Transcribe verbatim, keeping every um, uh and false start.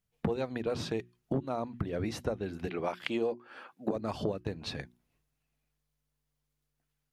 puede admirarse una amplia vista desde el Bajío guanajuatense.